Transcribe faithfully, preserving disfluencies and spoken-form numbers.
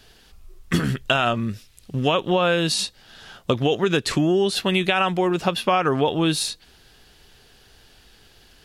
um, what was like? What were the tools when you got on board with HubSpot, or what was?